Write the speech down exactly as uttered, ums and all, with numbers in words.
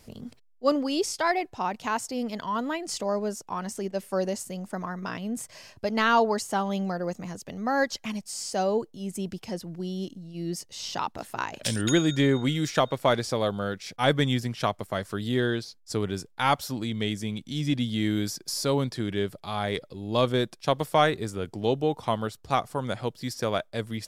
When we started podcasting, an online store was honestly the furthest thing from our minds. But now we're selling Murder with My Husband merch, and it's so easy because we use Shopify. And we really do. We use Shopify to sell our merch. I've been using Shopify for years, so it is absolutely amazing, easy to use, so intuitive. I love it. Shopify is the global commerce platform that helps you sell at every